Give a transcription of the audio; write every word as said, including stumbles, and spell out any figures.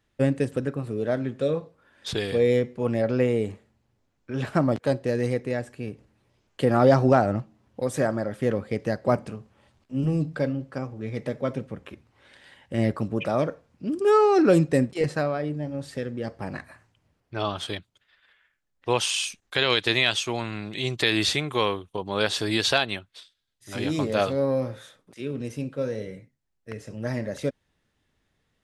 Obviamente después de configurarlo y todo, Sí. fue ponerle la mayor cantidad de G T As que, que no había jugado, ¿no? O sea, me refiero G T A cuatro. Nunca, nunca jugué G T A cuatro porque en el computador no lo intenté, esa vaina no servía para nada. No, sí. Vos creo que tenías un Intel i cinco como de hace diez años, me habías Sí, contado. esos, sí, un i cinco de, de segunda generación.